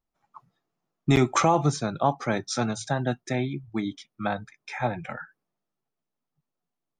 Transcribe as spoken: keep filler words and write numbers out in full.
New Crobuzon operates on a standard day-week-month calendar.